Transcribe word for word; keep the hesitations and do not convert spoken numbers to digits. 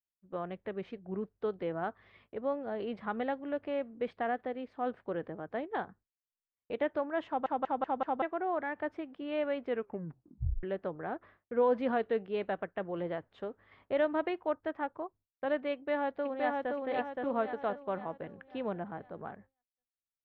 বা অনেকটা বেশি গুরুত্ব দেওয়া এবং আহ, এই ঝামেলাগুলোকে বেশ তাড়াতাড়ি সলভ করে দেওয়া, তাই না? এটা তোমরা সবাই সবাই সবাই সবাই সবাই করো ওনার কাছে গিয়ে, ওই যেরকম বললে তোমরা রোজই হয়তো গিয়ে ব্যাপারটা বলে যাচ্ছ, এরম ভাবেই করতে থাকো। তাহলে দেখবে হয়তো উনি আস্তে আস্তে একটু হয়তো তৎপর হবেন। কি মনে হয় তোমার?